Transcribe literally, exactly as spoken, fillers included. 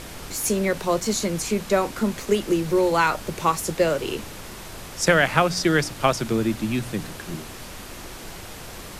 senior politicians who don't completely rule out the possibility. Sarah, how serious a possibility do you think it could be?